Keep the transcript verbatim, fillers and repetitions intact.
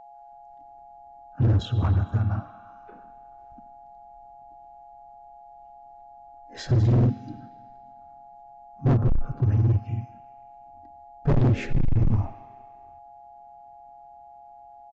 Allah subhanahu wa ta'ala इस अजीब बरकत महीने की पहली शुरू